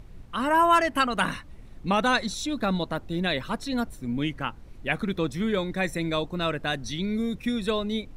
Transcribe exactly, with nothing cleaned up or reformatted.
現れたのだ。まだいっしゅうかんも経っていないはちがつむいか、ヤクルトじゅうよんかいせんが行われた神宮球場に